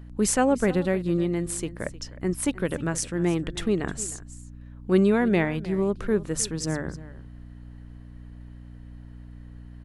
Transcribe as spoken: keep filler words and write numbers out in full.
We celebrated our union in secret, and secret it must remain between us. When you are married, you will approve this reserve.